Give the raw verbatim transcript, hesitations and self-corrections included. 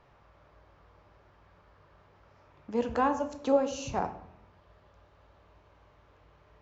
вергазов теща